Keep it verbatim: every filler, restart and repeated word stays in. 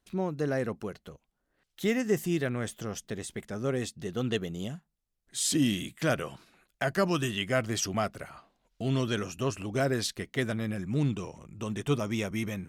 del aeropuerto. ¿Quiere decir a nuestros telespectadores de dónde venía? Sí, claro. Acabo de llegar de Sumatra, uno de los dos lugares que quedan en el mundo donde todavía viven